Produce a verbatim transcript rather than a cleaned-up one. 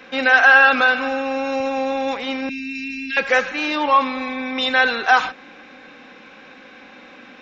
الذين آمنوا إن كثيرا من الأحبار